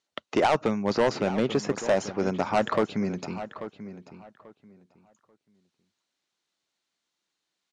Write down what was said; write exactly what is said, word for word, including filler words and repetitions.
The album was also a major success within the hardcore community.